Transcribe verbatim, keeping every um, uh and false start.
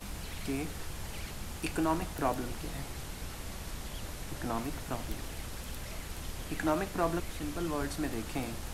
कि economic problem क्या है। Economic problem economic problem simple words में देखें